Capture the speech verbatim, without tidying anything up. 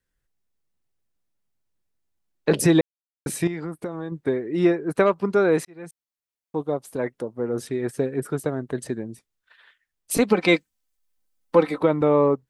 El silencio, sí, justamente. Y eh, estaba a punto de decir es un poco abstracto, pero sí, es, es justamente el silencio. Sí, porque, porque cuando